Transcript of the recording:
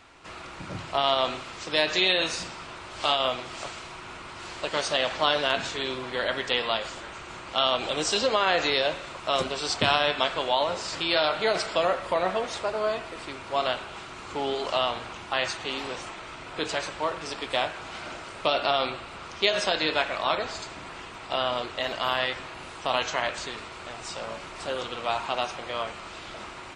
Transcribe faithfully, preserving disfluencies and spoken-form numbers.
Um, so the idea is, um, like I was saying, applying that to your everyday life. Um, and this isn't my idea. Um, there's this guy, Michael Wallace. He uh, he runs Corner, Cornerhost, by the way, if you want a cool um, I S P with good tech support. He's a good guy. But um, he had this idea back in August, um, and I thought I'd try it too. And so I'll tell you a little bit about how that's been going.